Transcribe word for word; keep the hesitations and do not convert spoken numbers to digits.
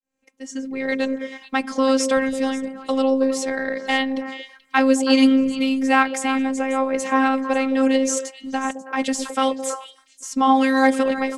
this is weird, and my clothes started feeling a little looser, and I was eating the exact same as I always have, but I noticed that I just felt smaller. I felt like my